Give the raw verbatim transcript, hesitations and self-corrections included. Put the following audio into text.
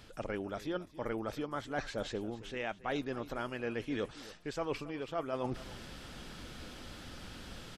regulación o regulación más laxa según sea Biden o Trump el elegido. Estados Unidos ha hablado